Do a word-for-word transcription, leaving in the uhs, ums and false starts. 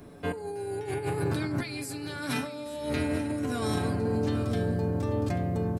The reason I hold on